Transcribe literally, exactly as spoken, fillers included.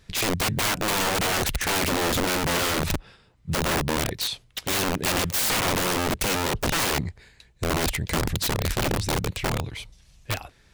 She did not know that Alex Petrangelo was a member of the Golden Knights, and, and had saw them playing in the Western Conference semifinals. They had the two Oilers. Yeah.